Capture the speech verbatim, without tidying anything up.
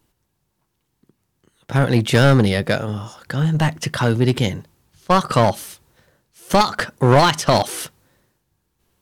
Apparently Germany are go- oh, going back to COVID again. Fuck off. Fuck right off.